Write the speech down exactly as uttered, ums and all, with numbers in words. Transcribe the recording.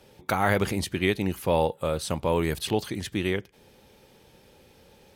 elkaar hebben geïnspireerd. In ieder geval uh, Sampaoli heeft Slot geïnspireerd.